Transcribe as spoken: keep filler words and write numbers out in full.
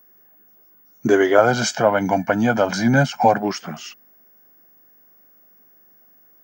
De vegades es troba en companyia d'alzines o arbustos.